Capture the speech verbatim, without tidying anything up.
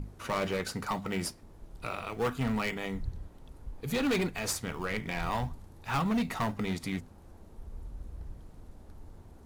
projects and companies uh, working in Lightning, if you had to make an estimate right now, how many companies do you